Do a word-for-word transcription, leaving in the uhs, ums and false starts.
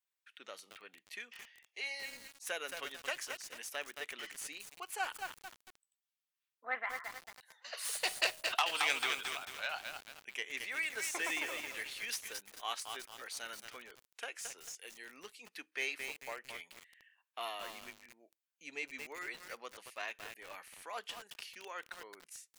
twenty twenty-two in San Antonio, Texas. And it's time we take a look and see what's up. What's up? I wasn't going to do it. Do it. Yeah, yeah. Okay, if you're in the city of either Houston, Austin, or San Antonio, Texas, and you're looking to pay for parking, uh, you may be you may be worried about the fact that there are fraudulent Q R codes